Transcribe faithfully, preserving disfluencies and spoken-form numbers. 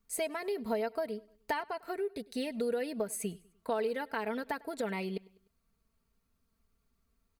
ସେମାନେ ଭୟ କରି ତା ପାଖରୁ ଟିକିଏ ଦୂରଇ ବସି କଳିର କାରଣ ତାକୁ ଜଣାଇଲେ।